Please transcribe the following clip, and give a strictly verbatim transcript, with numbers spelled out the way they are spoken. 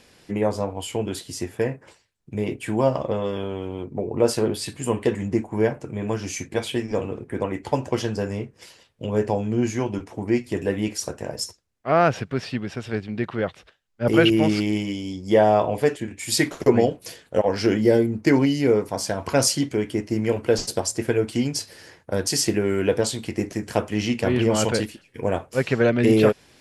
les meilleures inventions de ce qui s'est fait. Mais tu vois, euh, bon, là, c'est c'est plus dans le cadre d'une découverte, mais moi, je suis persuadé que dans, le- que dans les trente prochaines années, on va être en mesure de prouver qu'il y a de la vie extraterrestre. Ah, c'est possible, ça, ça va être une découverte. Mais après, je pense que... Et il y a, en fait, tu tu sais Oui, comment? Alors, je, il y a une théorie, euh, enfin, c'est un principe euh, qui a été mis en place par Stephen Hawking. Euh, tu sais, c'est le, la personne qui était tétraplégique, un oui, je me brillant rappelle. scientifique. Voilà. Ouais, qu'il y avait la maladie de Et, euh, Charcot.